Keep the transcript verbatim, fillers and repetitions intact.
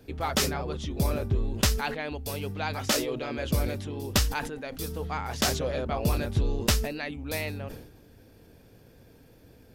He poppin' out what you wanna do. I came up on your block, I saw your dumb ass running too. I took that pistol out, I shot your ass by one or two. And now you landin' on it.